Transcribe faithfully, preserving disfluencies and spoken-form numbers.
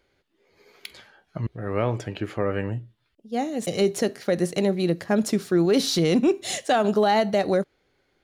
I'm very well. Thank you for having me. Yes, it took for this interview to come to fruition. So I'm glad that we're